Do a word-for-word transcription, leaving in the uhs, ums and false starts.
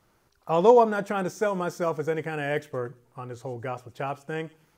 Although I'm not trying to sell myself as any kind of expert on this whole gospel chops thing,